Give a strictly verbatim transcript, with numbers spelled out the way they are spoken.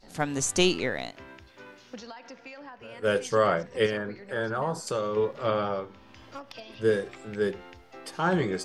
from the state you're in. Would you like to feel how the That's right. And and also uh, okay. the the timing is